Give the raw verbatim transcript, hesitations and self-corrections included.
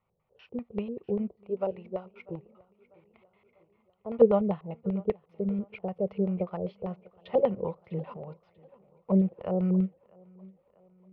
Stübli und Lieber Lisa Stumm. An Besonderheiten gibt es im Schweizer Themenbereich das Schellenurzelhaus. Und ähm,